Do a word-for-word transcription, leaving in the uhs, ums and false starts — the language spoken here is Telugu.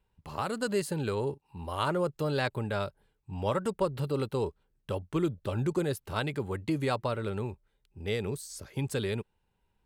భారతదేశంలో మానవత్వం లేకుండా, మొరటు పద్ధతులతో డబ్బులు దండుకునే స్థానిక వడ్డీ వ్యాపారులను నేను సహించలేను.